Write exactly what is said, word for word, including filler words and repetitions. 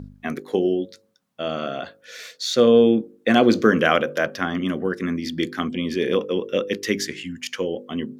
and the cold. Uh, so, and I was burned out at that time, you know, working in these big companies, it, it, it takes a huge toll on your,